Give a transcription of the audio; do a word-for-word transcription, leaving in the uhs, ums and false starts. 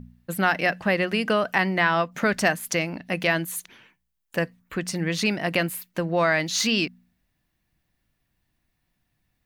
was not yet quite illegal, and now protesting against the Putin regime, against the war. And she